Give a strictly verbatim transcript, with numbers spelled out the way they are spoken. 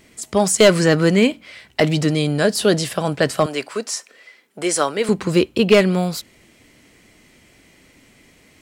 Pensez à vous abonner, à lui donner une note sur les différentes plateformes d'écoute. Désormais, vous pouvez également